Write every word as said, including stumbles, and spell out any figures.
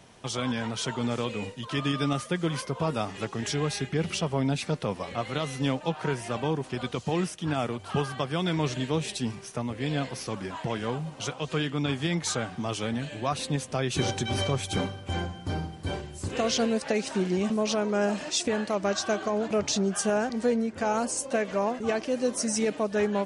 marzenie naszego narodu. I kiedy jedenastego listopada zakończyła się pierwsza wojna światowa, a wraz z nią okres zaborów, kiedy to polski naród, pozbawiony możliwości stanowienia o sobie, pojął, że oto jego największe marzenie właśnie staje się rzeczywistością. To, że my w tej chwili możemy świętować taką rocznicę, wynika z tego, jakie decyzje podejmował